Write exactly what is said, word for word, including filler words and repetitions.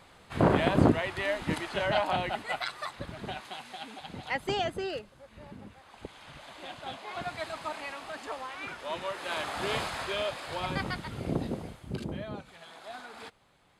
Yes, right there. Give each other a hug. Así, así. One more time. Three, two, one.